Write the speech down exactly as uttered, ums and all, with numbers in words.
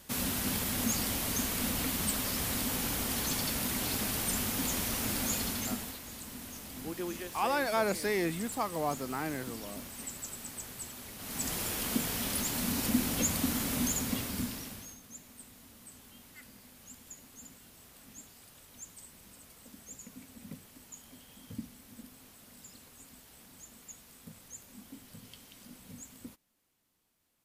What did we just All I gotta say is you talk about the Niners a lot.